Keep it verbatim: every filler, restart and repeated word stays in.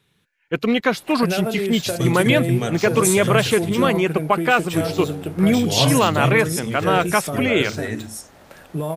Это, мне кажется, тоже очень технический момент, на который не обращают внимания, и это показывает, что не учила она рестлинг, она косплеер.